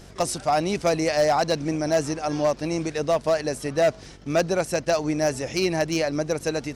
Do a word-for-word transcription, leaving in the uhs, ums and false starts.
قصف عنيفة لعدد من منازل المواطنين بالإضافة إلى استهداف مدرسة تأوي نازحين. هذه المدرسة التي